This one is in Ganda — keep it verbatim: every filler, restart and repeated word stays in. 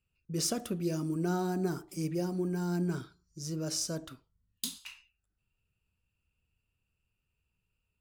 bisatu bya munaana ebya munaana ziba ssatu.